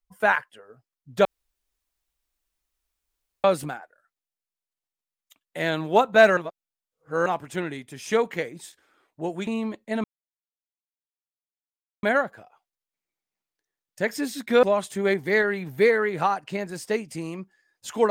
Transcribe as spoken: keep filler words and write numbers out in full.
factor does, does matter. And what better her opportunity to showcase what we team in America. Texas is good, lost to a very, very hot Kansas State team, scored